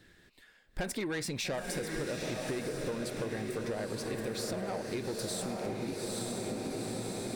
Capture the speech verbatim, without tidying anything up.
Penske Racing Sharks has put up a big bonus program for drivers if they're somehow able to sweep the week.